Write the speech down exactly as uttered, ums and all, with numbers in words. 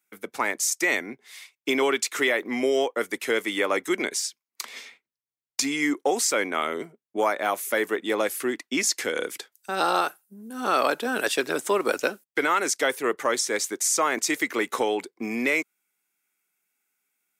of the plant's stem in order to create more of the curvy yellow goodness. Do you also know why our favourite yellow fruit is curved? Uh, no, I don't. Actually, I've never thought about that. Bananas go through a process that's scientifically called neg...